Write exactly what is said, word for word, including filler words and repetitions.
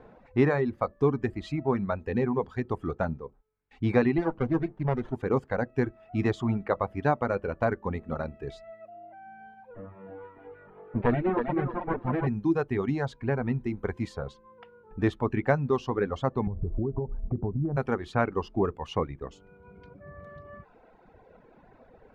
Era el factor decisivo en mantener un objeto flotando, y Galileo cayó víctima de su feroz carácter y de su incapacidad para tratar con ignorantes. Galileo comenzó por poner en duda teorías claramente imprecisas, despotricando sobre los átomos de fuego que podían atravesar los cuerpos sólidos.